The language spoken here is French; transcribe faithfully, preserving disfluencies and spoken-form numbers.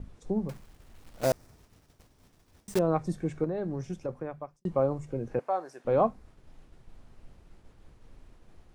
je trouve. Euh, c'est un artiste que je connais, bon, juste la première partie, par exemple, je connaîtrais pas, mais c'est pas grave.